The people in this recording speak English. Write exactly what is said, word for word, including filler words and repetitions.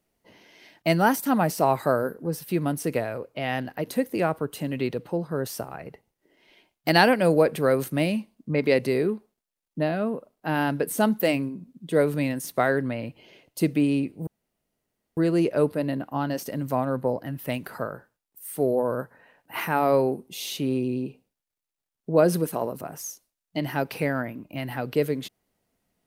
And last time I saw her was a few months ago, and I took the opportunity to pull her aside. And I don't know what drove me. Maybe I do know, um, but something drove me and inspired me to be really open and honest and vulnerable and thank her for how she was with all of us and how caring and how giving